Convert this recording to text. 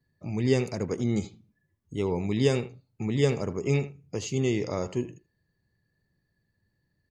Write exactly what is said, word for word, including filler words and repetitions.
miliyan arba'in ne. Yawa miliyan miliyan arba'in shine a